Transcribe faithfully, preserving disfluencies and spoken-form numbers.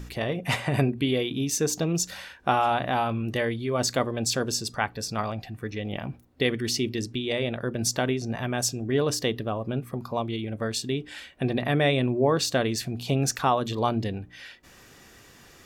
okay, and B A E Systems, uh, um, their U S government services practice in Arlington, Virginia. David received his B A in Urban Studies and M S in Real Estate Development from Columbia University and an M A in War Studies from King's College London.